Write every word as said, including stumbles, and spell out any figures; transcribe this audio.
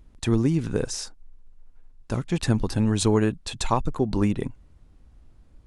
To relieve this, Doctor Templeton resorted to topical bleeding.